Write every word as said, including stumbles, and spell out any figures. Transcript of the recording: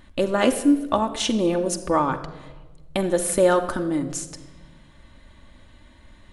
A licensed auctioneer was brought, and the sale commenced.